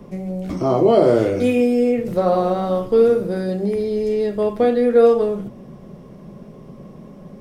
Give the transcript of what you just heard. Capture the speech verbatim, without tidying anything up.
Ah ouais. Il va revenir auprès du loro.